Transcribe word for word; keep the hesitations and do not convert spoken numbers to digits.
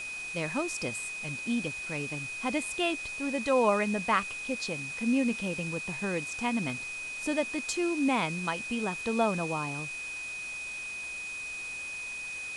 Their hostess and Edith Craven had escaped through the door in the back kitchen, communicating with the Hurd's tenement, so that the two men might be left alone a while.